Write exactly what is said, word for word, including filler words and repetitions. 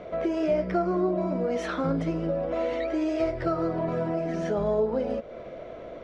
The echo is haunting, the echo is always